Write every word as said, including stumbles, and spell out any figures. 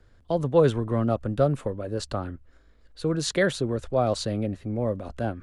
All the boys were grown up and done for by this time, so it is scarcely worthwhile saying anything more about them.